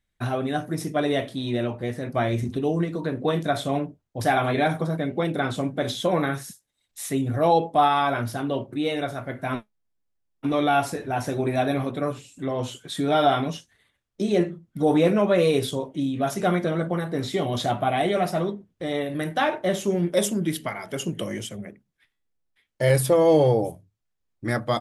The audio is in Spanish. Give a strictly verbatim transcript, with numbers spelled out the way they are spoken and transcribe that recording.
las avenidas principales de aquí, de lo que es el país, y tú lo único que encuentras son, o sea, la mayoría de las cosas que encuentran son personas sin ropa, lanzando piedras, afectando la, se- la seguridad de nosotros los ciudadanos. Y el gobierno ve eso y básicamente no le pone atención. O sea, para ellos la salud eh, mental es un, es un disparate, es un tollo, según ellos. Eso me, apa-